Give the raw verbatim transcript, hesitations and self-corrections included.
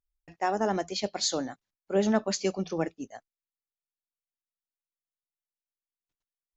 tractava de la mateixa persona, però és una qüestió controvertida.